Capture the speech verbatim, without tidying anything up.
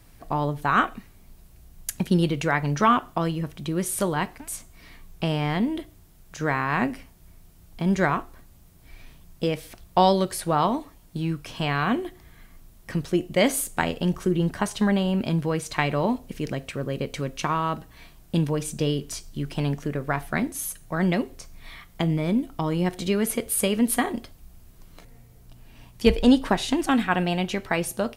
all of that. If you need to drag and drop, all you have to do is select and drag and drop. If all looks well, you can complete this by including customer name, invoice title. If you'd like to relate it to a job, invoice date, you can include a reference or a note. And then all you have to do is hit save and send. If you have any questions on how to manage your price book,